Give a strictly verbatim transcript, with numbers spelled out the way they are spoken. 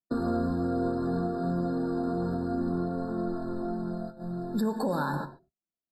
如果